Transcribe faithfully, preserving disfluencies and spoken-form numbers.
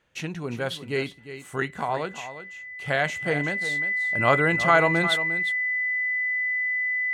to investigate free college, cash payments, and other entitlements